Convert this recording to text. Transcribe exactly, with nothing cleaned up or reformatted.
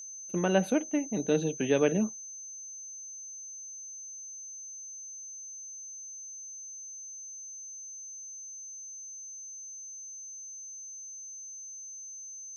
mala suerte, entonces pues ya valió.